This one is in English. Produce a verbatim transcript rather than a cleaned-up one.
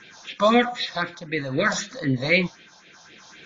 Sports have to be the worst in vain.